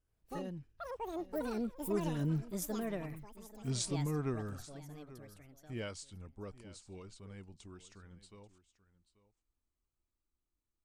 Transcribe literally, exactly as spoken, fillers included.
Then, who then, who then is the murderer? Is the murderer? He asked in a breathless voice, unable to restrain himself.